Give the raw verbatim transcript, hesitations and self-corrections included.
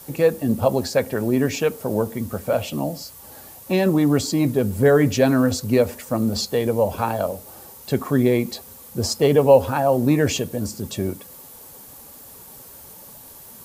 in public sector leadership for working professionals. And we received a very generous gift from the state of Ohio to create the State of Ohio Leadership Institute,